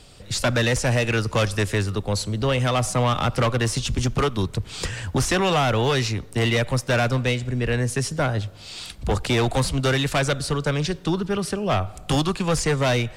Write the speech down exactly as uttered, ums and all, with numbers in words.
estabelece a regra do Código de Defesa do Consumidor em relação à, à troca desse tipo de produto. O celular hoje, ele é considerado um bem de primeira necessidade, porque o consumidor ele faz absolutamente tudo pelo celular. Tudo que você vai